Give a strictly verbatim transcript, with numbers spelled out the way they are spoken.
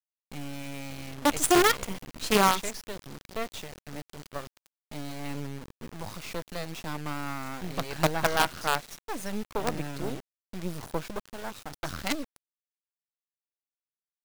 what does it matter? She asked. שייקספיר, את מוצאת שבאמת הם כבר בוחשות להם שם בקלחת. זה מקור הביטוי? לבחוש בקלחת. אכן.